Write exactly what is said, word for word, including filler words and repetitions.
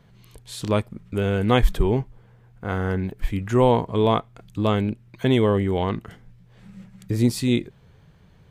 select the knife tool, and if you draw a li line anywhere you want, as you can see,